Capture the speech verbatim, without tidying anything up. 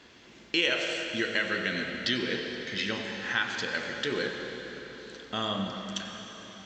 if you're ever going to do it, because you don't have to ever do it, um,